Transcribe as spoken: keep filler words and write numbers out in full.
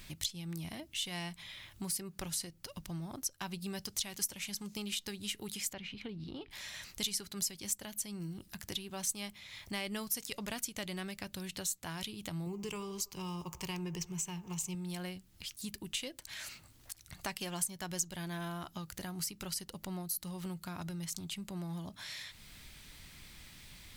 nepříjemně, že musím prosit o pomoc a vidíme to, třeba je to strašně smutné, když to vidíš u těch starších lidí, kteří jsou v tom světě ztracení a kteří vlastně najednou se ti obrací ta dynamika toho, že ta stáří, ta moudrost, o, o které my bychom se vlastně měli chtít učit, tak je vlastně ta bezbraná, která musí prosit o pomoc toho vnuka, aby mi s něčím pomohl.